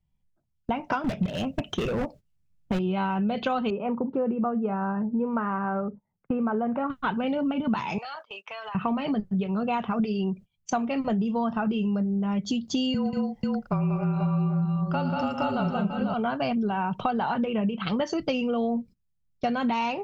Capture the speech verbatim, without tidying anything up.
Láng có đẹp đẽ các kiểu. Thì, à, metro thì em cũng chưa đi bao giờ, nhưng mà khi mà lên kế hoạch với đứa mấy đứa bạn á, thì kêu là hông mấy mình dừng ở ga Thảo Điền, xong cái mình đi vô Thảo Điền mình, à, chill chill. Còn, ờ, có có có lần lần có lần nói với em là thôi lỡ đi rồi đi thẳng đến Suối Tiên luôn, cho nó đáng.